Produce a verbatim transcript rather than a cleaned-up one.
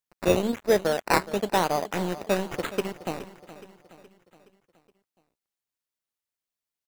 James River after the battle and returned to City Point.